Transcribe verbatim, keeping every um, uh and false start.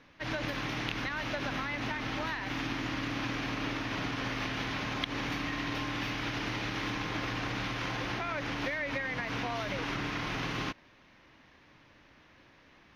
It says a, now it says a high impact flash. This car is very, very nice quality.